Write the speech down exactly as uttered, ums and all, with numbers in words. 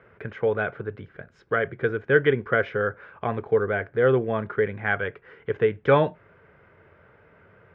control that for the defense, right? Because if they're getting pressure on the quarterback, they're the one creating havoc. If they don't